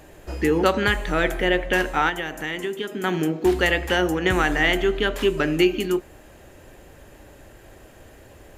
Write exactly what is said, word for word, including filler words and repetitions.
तो अपना third character आ जाता है जो कि अपना मोको कैरेक्टर होने वाला है, जो कि आपके बंदे की लुक